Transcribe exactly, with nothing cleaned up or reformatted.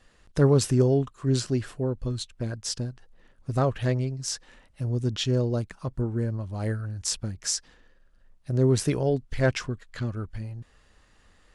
There was the old grisly four-post bedstead, without hangings and with a jail-like upper rim of iron and spikes. And there was the old patchwork counterpane.